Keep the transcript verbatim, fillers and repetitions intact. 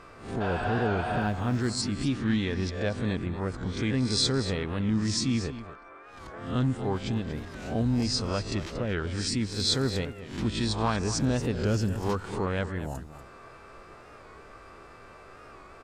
For a total of five hundred C P free, it is definitely worth completing the survey when you receive it. Unfortunately, only selected players receive the survey, which is why this method doesn't work for everyone.